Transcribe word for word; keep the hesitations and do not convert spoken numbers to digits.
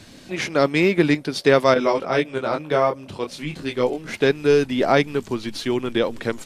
Armee gelingt es derweil laut eigenen Angaben trotz widriger Umstände, die eigene Position in der umkämpften